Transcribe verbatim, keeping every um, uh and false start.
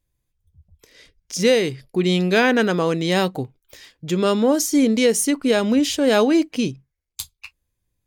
Je, kulingana na maoni yako, Jumamosi ndiye siku ya mwisho ya wiki?